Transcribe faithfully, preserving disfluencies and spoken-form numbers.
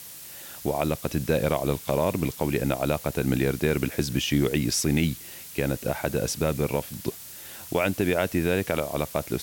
وعلقت الدائرة على القرار بالقول أن علاقة الملياردير بالحزب الشيوعي الصيني كانت أحد أسباب الرفض، وعن تبعات ذلك على العلاقات